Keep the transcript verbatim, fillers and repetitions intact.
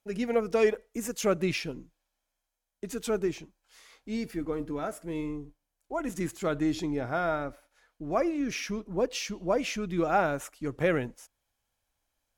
the giving of the Torah is a tradition. It's a tradition. If you're going to ask me, what is this tradition you have? Why you should? What should? Why should you ask your parents?